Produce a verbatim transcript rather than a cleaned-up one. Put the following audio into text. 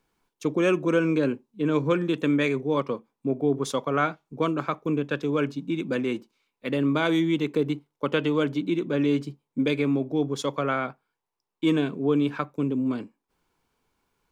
cukalel gurel ngel ina holli tembege goto mo gobo sokola gondo hakkunde tatiwalji ɗiɗi ɓaleji eɗen mbawi wiide kadi ko tatiwalji ɗiɗi ɓaleji mbege mo gobo sokola ina woni hakkunde mumen